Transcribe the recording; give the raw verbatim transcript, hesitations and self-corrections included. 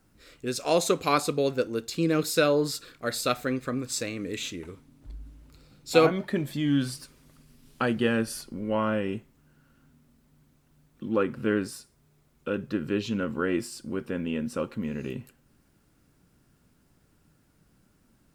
It is also possible that Latino cells are suffering from the same issue. So I'm confused, I guess, why like there's a division of race within the incel community.